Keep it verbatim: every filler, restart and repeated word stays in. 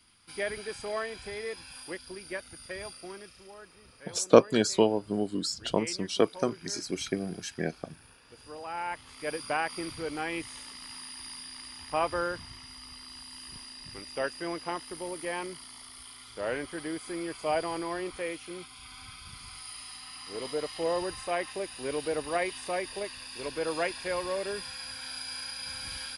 Getting disorientated, quickly get the tail pointed towards you. Ostatnie słowa wymówił syczącym szeptem i ze złośliwym uśmiechem. Just relax, get it back into a nice hover. When it starts feeling comfortable again, start introducing your side-on orientation. A little bit of forward cyclic, a little bit of right cyclic, a little bit of right tail rotors.